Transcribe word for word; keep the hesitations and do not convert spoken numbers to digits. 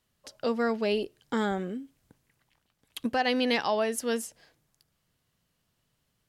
overweight. Um, but I mean, it always was